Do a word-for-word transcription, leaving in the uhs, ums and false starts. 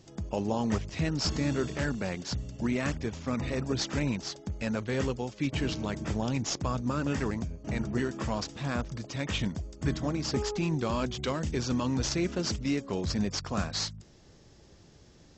Along with ten standard airbags, reactive front head restraints, and available features like blind spot monitoring, and rear cross-path detection, the twenty sixteen Dodge Dart is among the safest vehicles in its class.